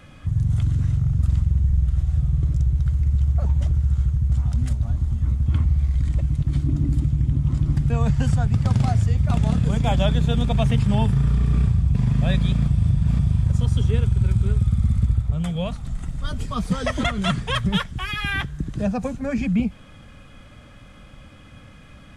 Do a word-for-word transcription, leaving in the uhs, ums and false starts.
Eu só vi que eu passei com a moto. Oi, cara, olha que eu estou no capacete novo. Olha aqui. É só sujeira, fica tranquilo. Mas não gosto. Mas tu passou ali, mano. Essa foi pro meu gibi.